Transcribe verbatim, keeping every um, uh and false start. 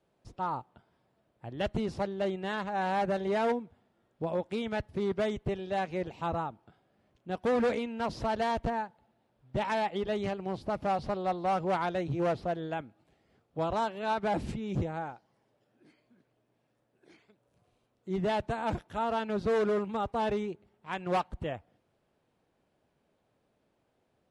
التي صليناها هذا اليوم وأقيمت في بيت الله الحرام. نقول إن الصلاة دعا إليها المصطفى صلى الله عليه وسلم ورغب فيها. إذا تأخر نزول المطر عن وقته